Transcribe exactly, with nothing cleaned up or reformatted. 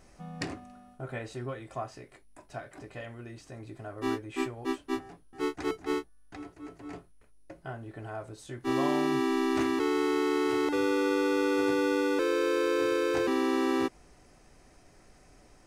Okay, so you've got your classic attack, decay and release things. You can have a really short, and you can have a super long.